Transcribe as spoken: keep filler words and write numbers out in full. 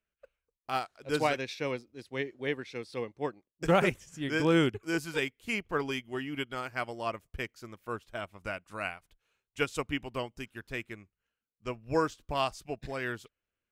Uh, That's why a, this show is this wa waiver show is so important. Right, you're this, glued. This is a keeper league where you did not have a lot of picks in the first half of that draft, just so people don't think you're taking the worst possible players